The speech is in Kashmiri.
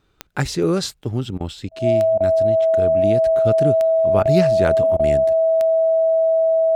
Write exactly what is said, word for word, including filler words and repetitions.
اسہ ٲس تہنٛز موسیقی نژنٕچ قابلیت خٲطرٕ واریاہ زیادٕ امید۔